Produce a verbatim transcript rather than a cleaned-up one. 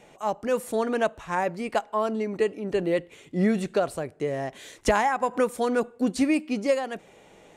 अपने फ़ोन में ना फाइव जी का अनलिमिटेड इंटरनेट यूज कर सकते हैं। चाहे आप अपने फ़ोन में कुछ भी कीजिएगा ना,